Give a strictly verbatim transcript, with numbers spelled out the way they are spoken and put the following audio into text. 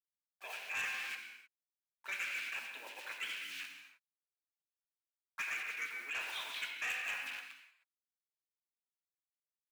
ก่อนหน้านี้ก็ยังทำตัวปกติดีใครจะไปรู้แล้วว่าเขาคิดแบบนั้น